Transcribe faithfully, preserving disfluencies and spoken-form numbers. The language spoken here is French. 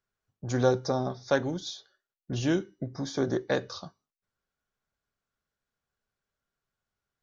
Du latin fagus, lieu où poussent des hêtres.